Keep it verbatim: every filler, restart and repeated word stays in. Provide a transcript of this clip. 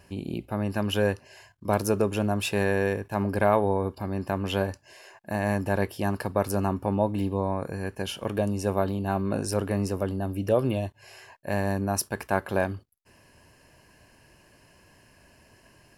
I pamiętam, że bardzo dobrze nam się tam grało. Pamiętam, że Darek i Janka bardzo nam pomogli, bo też organizowali nam, zorganizowali nam widownię na spektakle.